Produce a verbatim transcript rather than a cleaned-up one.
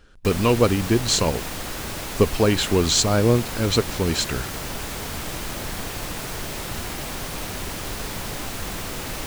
but nobody did so. The place was silent as a cloister.